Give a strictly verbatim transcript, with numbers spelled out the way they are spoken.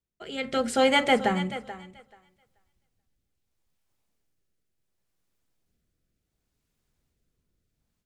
y el toxoide tetán.